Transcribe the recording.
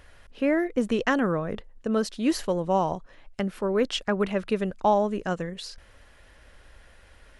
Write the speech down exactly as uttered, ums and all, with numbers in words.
Here is the aneroid, the most useful of all, and for which I would have given all the others.